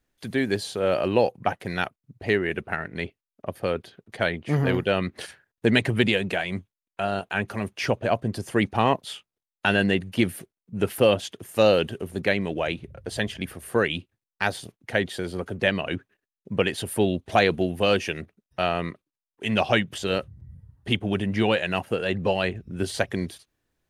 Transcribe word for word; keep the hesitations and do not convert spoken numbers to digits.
to do this uh, a lot back in that period. Apparently, I've heard Cage. Mm-hmm. They would um they make a video game uh, and kind of chop it up into three parts, and then they'd give the first third of the game away essentially for free, as Cage says, like a demo, but it's a full playable version. Um, in the hopes that people would enjoy it enough that they'd buy the second